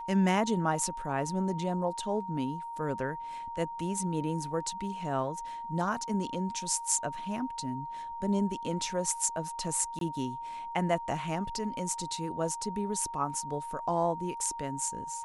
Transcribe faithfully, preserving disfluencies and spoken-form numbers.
Imagine my surprise when the general told me, further, that these meetings were to be held not in the interests of Hampton, but in the interests of Tuskegee, and that the Hampton Institute was to be responsible for all the expenses.